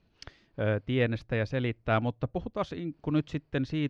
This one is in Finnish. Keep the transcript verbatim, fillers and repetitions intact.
tienestä ja selittää, mutta puhutaan nyt sitten siitä,